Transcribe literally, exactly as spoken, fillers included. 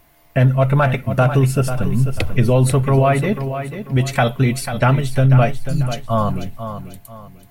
An automatic battle system is also provided, which calculates damage done by each army.